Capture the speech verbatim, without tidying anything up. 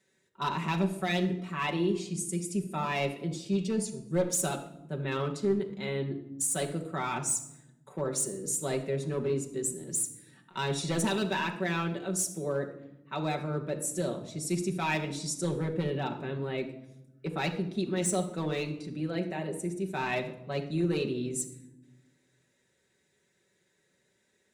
Uh, I have a friend, Patty, she's sixty-five, and she just rips up the mountain and cyclocross courses like there's nobody's business. Uh, she does have a background of sport, however, but still, she's sixty-five and she's still ripping it up. I'm like, if I could keep myself going to be like that at sixty-five, like you ladies,